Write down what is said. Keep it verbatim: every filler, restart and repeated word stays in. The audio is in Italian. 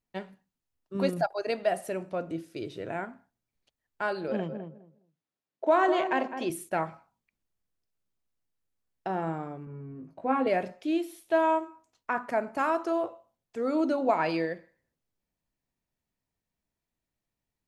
Mm, Questa potrebbe essere un po' difficile, eh? Allora, mm. quale artista, ehm, quale artista ha cantato Through the Wire?